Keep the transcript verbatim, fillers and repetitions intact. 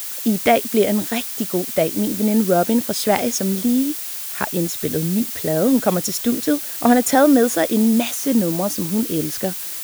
I dag bliver en rigtig god dag. Min veninde Robin fra Sverige, som lige har indspillet en ny plade. Hun kommer til studiet, og hun har taget med sig en masse numre, som hun elsker.